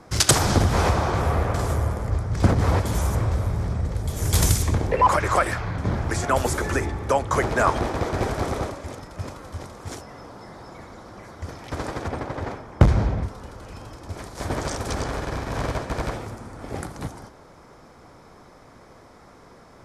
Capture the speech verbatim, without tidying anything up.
快点，快点 ！Mission almost complete. Don't quit now.